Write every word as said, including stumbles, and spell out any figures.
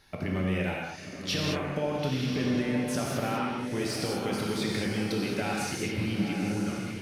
La primavera c'è un rapporto di dipendenza fra questo, questo, questo incremento dei tassi e quindi un